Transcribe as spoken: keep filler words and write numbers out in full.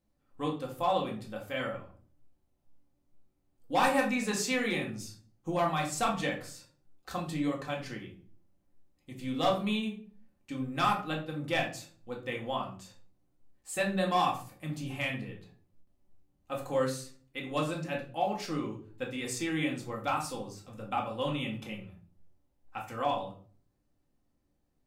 wrote the following to the Pharaoh. Why have these Assyrians, who are my subjects, come to your country? If you love me, do not let them get what they want. Send them off empty-handed. Of course, it wasn't at all true that the Assyrians were vassals of the Babylonian king. After all,